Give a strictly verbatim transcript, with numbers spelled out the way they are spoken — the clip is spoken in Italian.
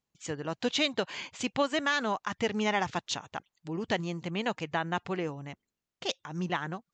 dell'Ottocento si pose mano a terminare la facciata, voluta niente meno che da Napoleone, che a Milano